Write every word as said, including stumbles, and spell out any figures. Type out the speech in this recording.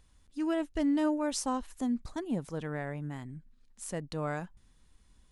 "You would have been no worse off than plenty of literary men," said Dora.